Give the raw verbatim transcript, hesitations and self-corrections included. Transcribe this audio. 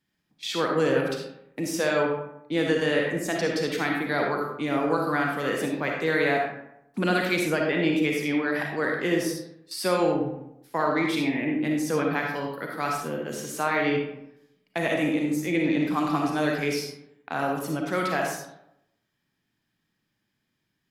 short-lived. And so, you know, the, the incentive to try and figure out work, you know, a workaround for that isn't quite there yet. But in other cases, like the Indian case, you know, where where it is so far-reaching and, and so impactful across the, the society, I, I think in, in, in Hong Kong is another case uh, with some of the protests.